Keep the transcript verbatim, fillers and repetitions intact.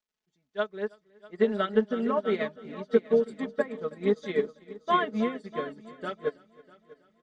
Douglas is in London to lobby M Ps to force a debate on the issue. Five years ago, Mister Douglas